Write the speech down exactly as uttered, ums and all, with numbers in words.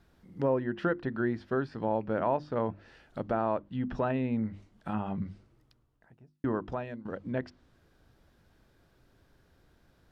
well, your trip to Greece, first of all, but also about you playing, um, I guess you were playing next